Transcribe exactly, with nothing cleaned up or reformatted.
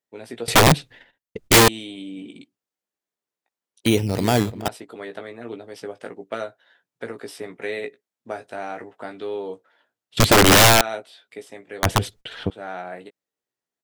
algunas situaciones y, Y es y es normal. normal, así como ella también algunas veces va a estar ocupada, pero que siempre va a estar buscando su seguridad, que siempre va a ser, o sea, ella